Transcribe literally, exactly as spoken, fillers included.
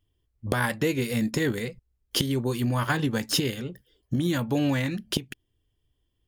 Bar Dege Entebbe kiyubo i mwaka alip acel mia abongwen ki